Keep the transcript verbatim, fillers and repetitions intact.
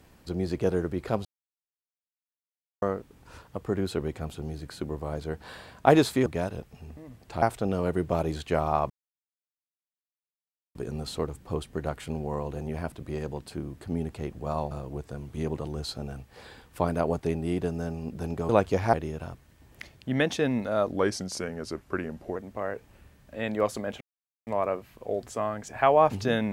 A music editor becomes or a producer becomes a music supervisor. I just feel get it. I have to know everybody's job in the sort of post-production world, and you have to be able to communicate well uh, with them, be able to listen and find out what they need, and then then go like you tidy it up. You mentioned uh, licensing is a pretty important part, and you also mentioned a lot of old songs. How often